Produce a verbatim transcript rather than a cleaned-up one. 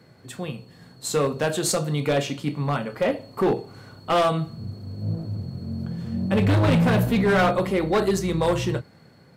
between. So that's just something you guys should keep in mind, okay? Cool. Um, and a good way to kind of figure out, okay, what is the emotion